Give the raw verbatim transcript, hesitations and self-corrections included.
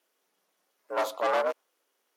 Los colores